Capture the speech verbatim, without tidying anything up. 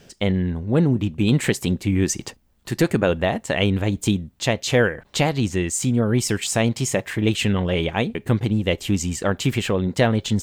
And when would it be interesting to use it? To talk about that, I invited Chad Scherer. Chad is a senior research scientist at Relational A I, a company that uses artificial intelligence